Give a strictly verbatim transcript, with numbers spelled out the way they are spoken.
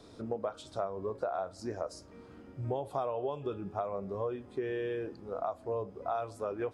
ما بخش تعهدات ارزی هست. ما فراوان داریم پرونده هایی که افراد ارز دریافت